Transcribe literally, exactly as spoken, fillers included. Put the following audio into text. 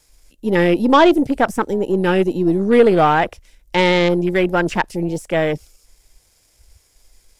you know, you might even pick up something that you know that you would really like, and you read one chapter and you just go,